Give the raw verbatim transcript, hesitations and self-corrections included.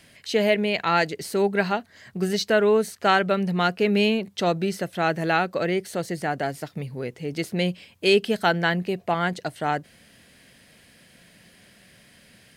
शहर में आज सोग रहा। गुज़िश्ता रोज़ कार बम धमाके में चौबीस अफराद हलाक और एक सौ से ज़्यादा ज़ख्मी हुए थे, जिसमें एक ही ख़ानदान के पाँच अफराद